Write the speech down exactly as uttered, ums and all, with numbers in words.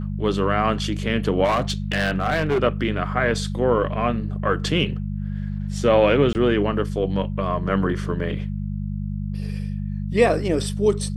was around, she came to watch, and I ended up being the highest scorer on our team. So it was really a wonderful uh, memory for me. Yeah, you know, sports